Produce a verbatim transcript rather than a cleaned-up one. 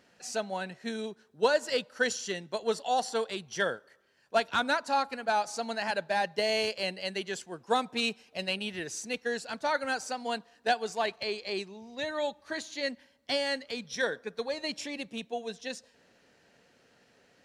someone who was a Christian but was also a jerk. Like, I'm not talking about someone that had a bad day and, and they just were grumpy and they needed a Snickers. I'm talking about someone that was like a, a literal Christian and a jerk. That the way they treated people was just